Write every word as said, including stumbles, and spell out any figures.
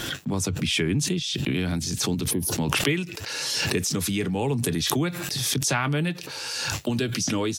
was etwas Schönes ist. Wir haben es jetzt hundertfünfzig Mal gespielt, jetzt noch viermal und dann ist gut für zehn Monate. Und etwas Neues